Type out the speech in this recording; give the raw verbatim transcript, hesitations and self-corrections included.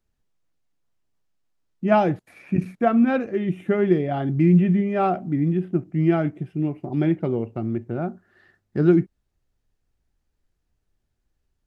Ya sistemler e, şöyle yani birinci dünya, birinci sınıf dünya ülkesinde olsan, Amerika'da olsan mesela ya da